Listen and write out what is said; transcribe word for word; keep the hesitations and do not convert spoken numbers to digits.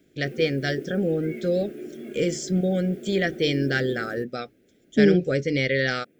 la tenda al tramonto e smonti la tenda all'alba, cioè non Mm. puoi tenere la